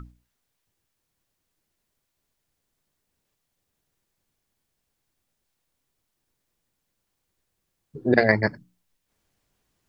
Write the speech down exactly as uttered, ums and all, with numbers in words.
ยังไงฮะ